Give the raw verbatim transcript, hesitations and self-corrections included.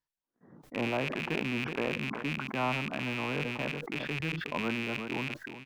Er leitete in den späten Kriegsjahren eine neue päpstliche Hilfsorganisation